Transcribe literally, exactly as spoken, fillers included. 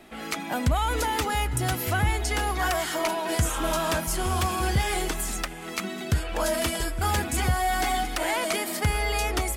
I'm on my way to find you. I hope it's not too late. Where you go, dear? Where the feeling is